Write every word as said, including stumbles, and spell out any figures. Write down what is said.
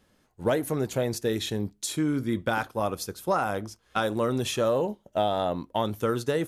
Right from the train station to the back lot of Six Flags, I learned the show um, on Thursday.